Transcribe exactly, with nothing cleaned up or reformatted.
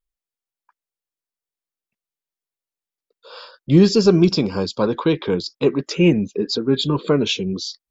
Used as a meeting house by the Quakers, it retains its original furnishings.